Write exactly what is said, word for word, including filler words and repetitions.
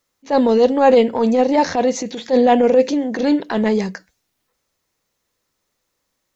Ekintza modernoaren oinarriak jarri zituzten lan horrekin Grimm anaiak.